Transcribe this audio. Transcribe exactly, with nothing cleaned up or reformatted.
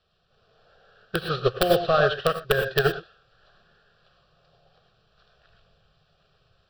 This is the full-size truck bed tent.